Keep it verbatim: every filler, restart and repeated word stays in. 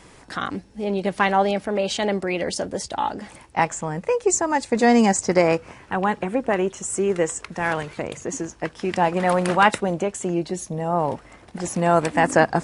com, and you can find all the information and breeders of this dog. Excellent. Thank you so much for joining us today. I want everybody to see this darling face. This is a cute dog. You know, when you watch Winn-Dixie, you just know, you just know that that's a, a